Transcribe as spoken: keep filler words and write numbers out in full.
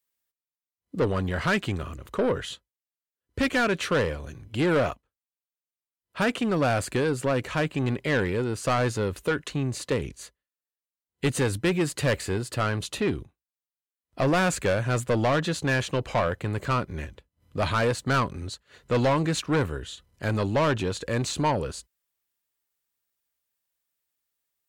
The one you're hiking on, of course. Pick out a trail and gear up. Hiking Alaska is like hiking an area the size of thirteen states. It's as big as Texas times two. Alaska has the largest national park in the continent, the highest mountains, the longest rivers, and the largest and smallest